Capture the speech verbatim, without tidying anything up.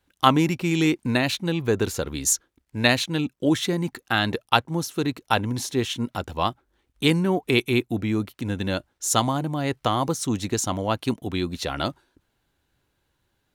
അമേരിക്കയിലെ national weather service, national oceanic and atmospheric administration അഥവാ NOAA ഉപയോഗിക്കുന്നതിന് സമാനമായ താപ സൂചിക സമവാക്യം ഉപയോഗിച്ചാണ്